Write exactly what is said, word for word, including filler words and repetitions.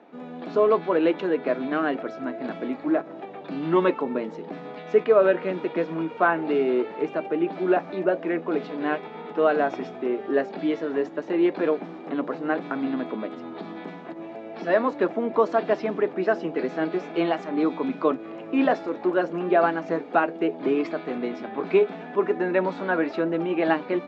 solo por el hecho de que arruinaron al personaje en la película, no me convence. Sé que va a haber gente que es muy fan de esta película y va a querer coleccionar todas las, este, las piezas de esta serie, pero en lo personal a mí no me convence. Sabemos que Funko saca siempre piezas interesantes en la San Diego Comic Con y las Tortugas Ninja van a ser parte de esta tendencia. ¿Por qué? Porque tendremos una versión de Miguel Ángel